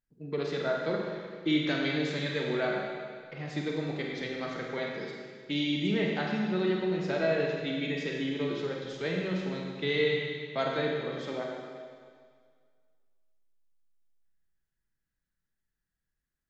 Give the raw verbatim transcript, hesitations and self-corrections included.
un velociraptor, y también el sueño de volar. Es han sido como que mis sueños más frecuentes. Y dime, ¿has intentado ya comenzar a escribir ese libro sobre tus sueños o en qué parte del proceso va?